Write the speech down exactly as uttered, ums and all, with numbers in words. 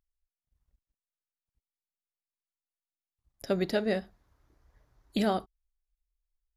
Tabii tabii. Ya